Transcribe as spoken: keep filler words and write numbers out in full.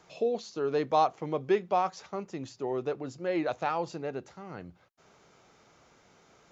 holster they bought from a big box hunting store that was made a thousand at a time.